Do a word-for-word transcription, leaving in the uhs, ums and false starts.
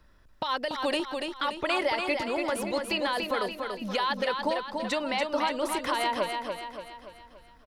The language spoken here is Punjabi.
ਪਾਗਲ ਕੁੜੀ, ਆਪਣੇ ਰੈਕੇਟ ਨੂੰ ਮਜ਼ਬੂਤੀ ਨਾਲ ਫੜੋ। ਯਾਦ ਰੱਖੋ ਜੋ ਮੈਂ ਤੁਹਾਨੂੰ ਸਿਖਾਇਆ ਹੈ।